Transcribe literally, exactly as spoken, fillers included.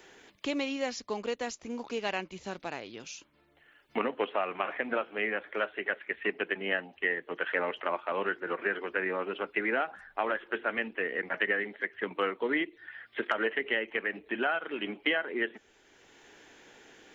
¿Qué medidas concretas tengo que garantizar para ellos? Bueno, pues al margen de las medidas clásicas que siempre tenían que proteger a los trabajadores de los riesgos derivados de su actividad, ahora expresamente en materia de infección por el COVID, se establece que hay que ventilar, limpiar y desinfectar